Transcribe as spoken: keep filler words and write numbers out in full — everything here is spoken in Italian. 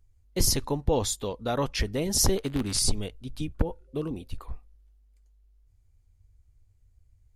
Esso è composto da rocce dense e durissime di tipo dolomitico.